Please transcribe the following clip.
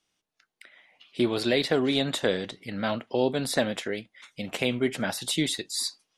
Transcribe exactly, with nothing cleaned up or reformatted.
He was later reinterred in Mount Auburn Cemetery in Cambridge, Massachusetts.